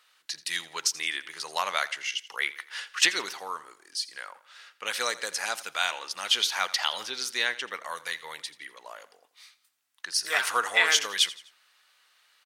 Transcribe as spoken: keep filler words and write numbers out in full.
to do what's needed, because a lot of actors just break, particularly with horror movies, you know. But I feel like that's half the battle, is not just how talented is the actor, but are they going to be reliable? Because yeah, I've heard horror stories. From...